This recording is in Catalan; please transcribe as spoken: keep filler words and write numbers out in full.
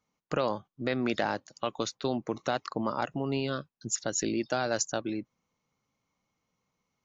Però, ben mirat, el costum portat com a harmonia ens facilita l'estabilitat.